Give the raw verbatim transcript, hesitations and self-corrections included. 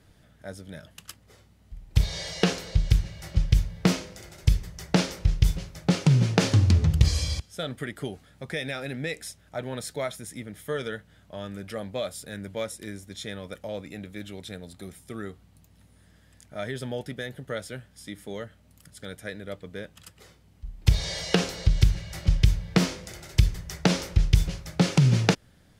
as of now. Sounded pretty cool. Okay, now in a mix, I'd want to squash this even further on the drum bus, and the bus is the channel that all the individual channels go through. Uh, here's a multi-band compressor, C four. It's going to tighten it up a bit.